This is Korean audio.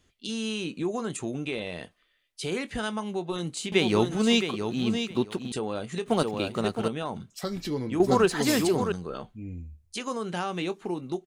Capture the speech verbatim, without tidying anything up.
이 요거는 좋은 게 제일 편한 방법은 집에 여분의 집에 여분의 노트북 저 뭐야 휴대폰 같은 게 있거나 그러면 사진 찍어놓는 요거를 사진을 찍어놓는 거예요. 음. 찍어놓은 다음에 옆으로 놓고